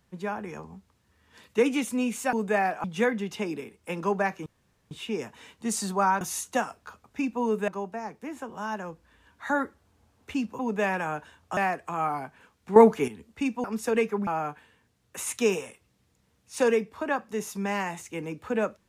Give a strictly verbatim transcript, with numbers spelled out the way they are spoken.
Majority of them. They just need something that are regurgitated and go back and share. This is why I'm stuck. People that go back. There's a lot of hurt people that are that are broken. People so they can uh, scared. So they put up this mask and they put up